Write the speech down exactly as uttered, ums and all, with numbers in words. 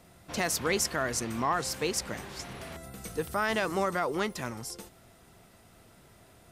test race cars and Mars spacecrafts, to find out more about wind tunnels,